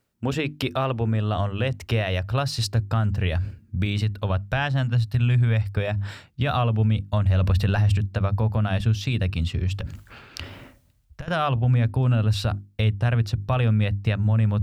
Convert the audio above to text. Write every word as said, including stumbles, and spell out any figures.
Musiikkialbumilla on letkeä ja klassista countrya. Biisit ovat pääsääntöisesti lyhyehköjä ja albumi on helposti lähestyttävä kokonaisuus siitäkin syystä. Tätä albumia kuunnellessa ei tarvitse paljon miettiä monimutkaisia